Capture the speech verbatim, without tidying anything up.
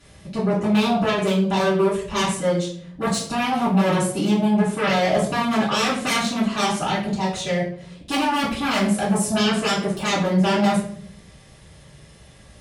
to put the main building by a roofed passage, which Thorne had noticed the evening before as being an old-fashioned house architecture, giving the appearance of a small flock of cabins almost